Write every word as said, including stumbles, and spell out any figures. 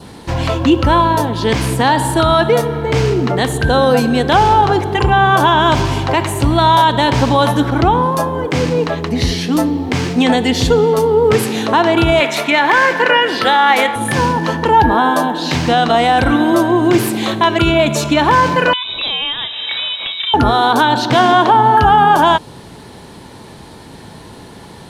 И кажется особенный настой медовых трав, как сладок воздух родины. Дышу, не надышусь, а в речке отражается ромашковая Русь, а в речке отражается ромашка.